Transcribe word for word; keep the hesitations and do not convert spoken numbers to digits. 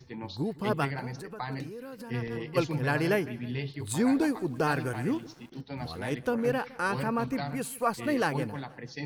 que nos integran este panel. Eh, es un verdadero privilegio para la facultad, para el Instituto Nacional de Economía, poder contar con la presencia